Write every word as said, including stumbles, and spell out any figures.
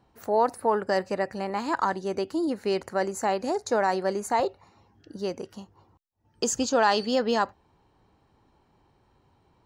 Fourth fold करके रख लेना है। और ये देखें ये विड्थ वाली साइड है, चौड़ाई वाली साइड, ये देखें इसकी चौड़ाई भी अभी आप